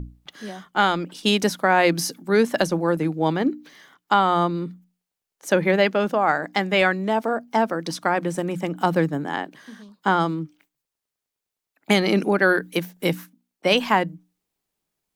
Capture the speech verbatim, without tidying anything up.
Yeah. Um, he describes Ruth as a worthy woman. Um, so here they both are. And they are never, ever described as anything other than that. Mm-hmm. Um, and in order, if if they had